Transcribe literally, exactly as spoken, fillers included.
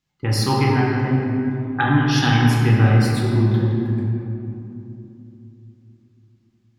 der sogenannte Anscheinsbeweis zugute.